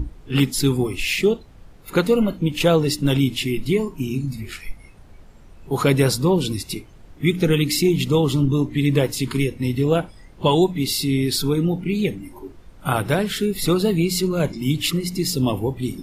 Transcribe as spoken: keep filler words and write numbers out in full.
лицевой счет, в котором отмечалось наличие дел и их движение. Уходя с должности, Виктор Алексеевич должен был передать секретные дела по описи своему преемнику, а дальше все зависело от личности самого преемника.